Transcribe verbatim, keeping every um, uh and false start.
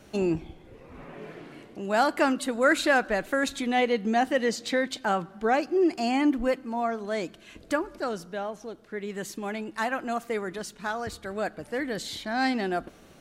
Welcome to worship at First United Methodist Church of Brighton and Whitmore Lake. Don't those bells look pretty this morning? I don't know if they were just polished or what, but they're just shining up.